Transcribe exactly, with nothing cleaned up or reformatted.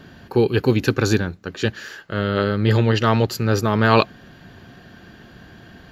jako, jako viceprezident. Takže my ho možná moc neznáme, ale